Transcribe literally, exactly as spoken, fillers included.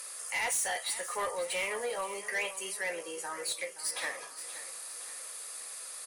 As such, the court will generally only grant these remedies on the strictest terms.